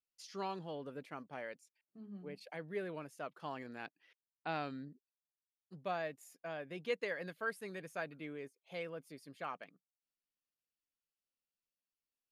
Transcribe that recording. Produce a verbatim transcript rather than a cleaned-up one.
stronghold of the Trump pirates, mm-hmm. which I really want to stop calling them that. Um, but uh, they get there, and the first thing they decide to do is, hey, let's do some shopping.